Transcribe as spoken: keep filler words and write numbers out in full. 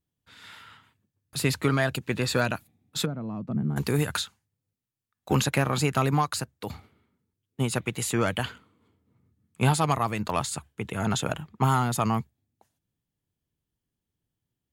Siis kyllä meilläkin piti syödä, syödä lautanen näin tyhjäksi. Kun se kerran siitä oli maksettu, niin se piti syödä. Ihan sama ravintolassa piti aina syödä. Mähän sanoin